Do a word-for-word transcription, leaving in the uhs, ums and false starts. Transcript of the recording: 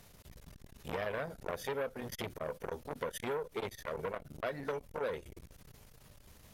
I ara la seva principal preocupació és el gran ball del col·legi.